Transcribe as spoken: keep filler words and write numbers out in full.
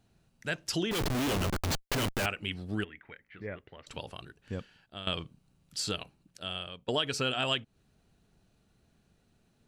that Toledo Toledo number jumped out at me really quick, just yep. the plus twelve hundred. Yep. Uh, so, uh, but like I said, I like